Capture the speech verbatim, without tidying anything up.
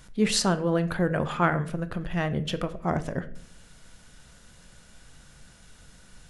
Your son will incur no harm from the companionship of Arthur."